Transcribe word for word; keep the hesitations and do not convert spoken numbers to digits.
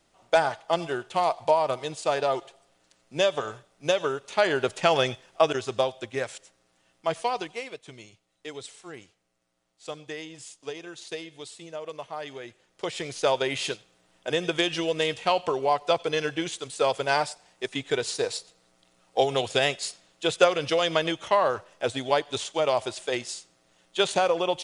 back, under, top, bottom, inside out. Never, never tired of telling others about the gift. My Father gave it to me. It was free. Some days later, Save was seen out on the highway pushing salvation. An individual named Helper walked up and introduced himself and asked if he could assist. Oh, no thanks. Just out enjoying my new car, as he wiped the sweat off his face. Just had a little